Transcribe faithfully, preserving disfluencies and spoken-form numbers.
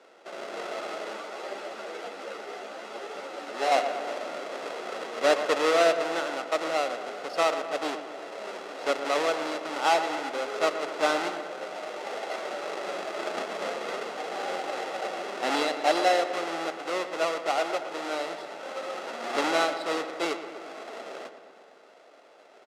لا، ذات الرواية بالمعنى قبل هذا باختصار الحديث. الشرط الأول أن يكون عالما به، الشرط الثاني أن ألا يكون المحذوف له تعلق بما بما سيبقيه.